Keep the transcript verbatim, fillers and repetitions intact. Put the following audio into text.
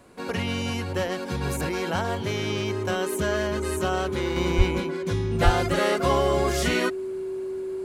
Pride zrela leta se zavi, da drevo